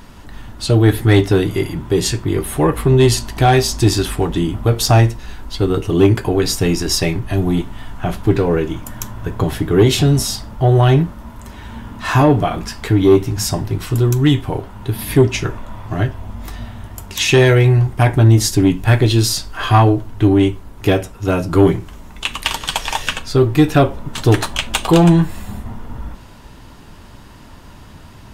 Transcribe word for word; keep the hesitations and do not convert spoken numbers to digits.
So we've made a, a, basically a fork from these guys. This is for the website, so that the link always stays the same, and we have put already the configurations online. How about creating something for the repo, the future, right? Sharing, Pacman needs to read packages. How do we get that going? So github dot com